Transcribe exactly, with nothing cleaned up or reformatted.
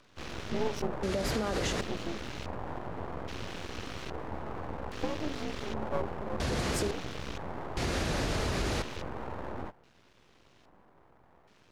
Das mag ich. So.